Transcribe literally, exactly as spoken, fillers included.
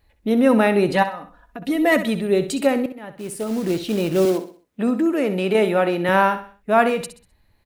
မြေမြုပ်မိုင်းတွေကြောင့်အပြစ်မဲ့ပြည်သူတွေထိခိုက်နစ်နာတည်ဆုံမှုတွေရှိနေလို့လူထုတွေနေတဲ့ရွာတွေနာရွာတွေ